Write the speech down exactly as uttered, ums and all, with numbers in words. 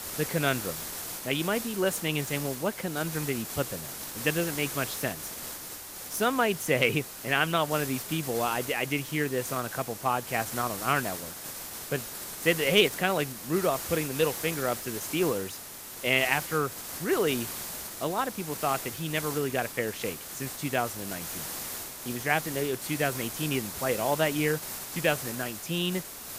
the conundrum. Now, you might be listening and saying, well, what conundrum did he put them in? That doesn't make much sense. Some might say, and I'm not one of these people, I, I did hear this on a couple podcasts, not on our network, but said that, hey, it's kind of like Rudolph putting the middle finger up to the Steelers, and after really, a lot of people thought that he never really got a fair shake since two thousand nineteen. He was drafted in two thousand eighteen, he didn't play at all that year. two thousand nineteen,